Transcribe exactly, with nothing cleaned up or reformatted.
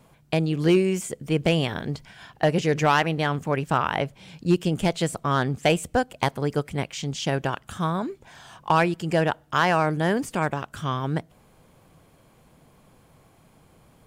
and you lose the band because uh, you're driving down forty-five, you can catch us on Facebook at the legal connection show dot com, or you can go to I R Lone Star dot com